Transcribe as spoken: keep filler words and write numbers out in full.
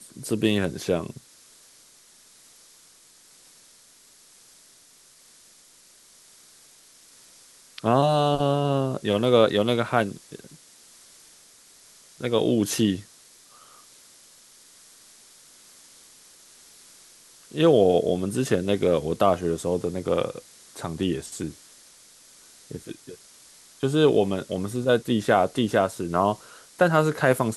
这边也很像。啊，有那个有那个汗，那个雾气。因为我我们之前那个我大学的时候的那个场地也是也是，就是我们我们是在地下地下室，然后但它是开放